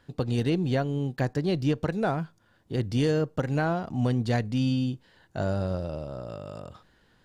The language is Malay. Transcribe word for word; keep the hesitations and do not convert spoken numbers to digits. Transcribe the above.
pengirim yang katanya dia pernah ya dia pernah menjadi uh,